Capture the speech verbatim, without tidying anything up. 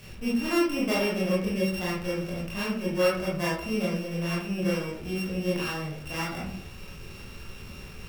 We cannot do better than look at these factors and count the work of volcanoes in the Mountain Middle East Indian Islands together.